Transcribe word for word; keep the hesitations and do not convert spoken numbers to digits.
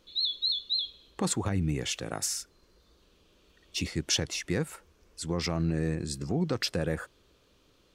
Posłuchajmy jeszcze raz. Cichy przedśpiew złożony z dwóch do czterech